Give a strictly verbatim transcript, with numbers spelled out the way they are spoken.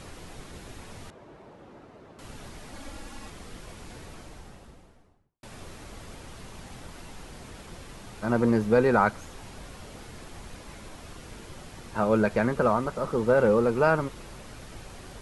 انا بالنسبه لي العكس. هقول لك، يعني انت لو عندك اخ صغير هيقول لك لا انا